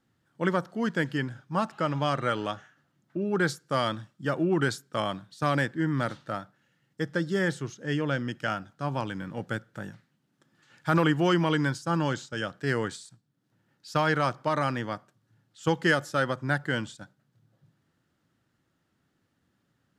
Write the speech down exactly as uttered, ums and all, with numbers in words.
olivat kuitenkin matkan varrella uudestaan ja uudestaan saaneet ymmärtää, että Jeesus ei ole mikään tavallinen opettaja. Hän oli voimallinen sanoissa ja teoissa. Sairaat paranivat, sokeat saivat näkönsä.